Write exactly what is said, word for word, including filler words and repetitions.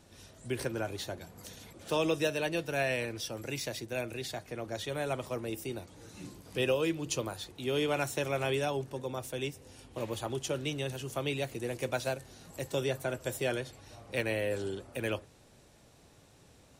Virgen de la Risaca. Todos los días del año traen sonrisas y traen risas, que en ocasiones es la mejor medicina, pero hoy mucho más. Y hoy van a hacer la Navidad un poco más feliz, bueno, pues a muchos niños y a sus familias que tienen que pasar estos días tan especiales en el, en el hospital.